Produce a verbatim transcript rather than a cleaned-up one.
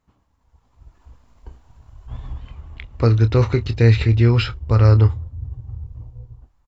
подготовка китайских девушек к параду